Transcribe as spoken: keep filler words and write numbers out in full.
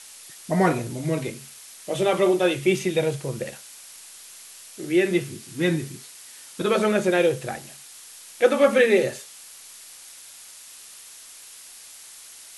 Vamos al game, vamos al game. Va a ser una pregunta difícil de responder. Bien difícil, bien difícil. Esto va a ser un escenario extraño. ¿Qué tú preferirías?